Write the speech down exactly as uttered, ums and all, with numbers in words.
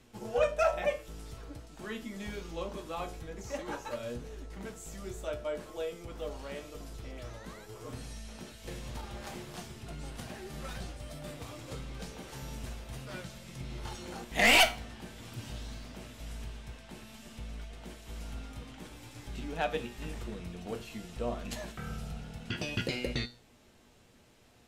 What the heck? Breaking news, local dog commits suicide. Commits suicide by playing with a random can. Huh? Do you have an inkling of what you've done?